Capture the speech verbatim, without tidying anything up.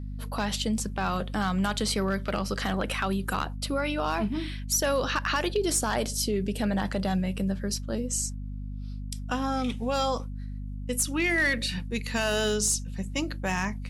questions about um, not just your work, but also kind of like how you got to where you are. Mm-hmm. So h- how did you decide to become an academic in the first place? Um, well, it's weird because if I think back,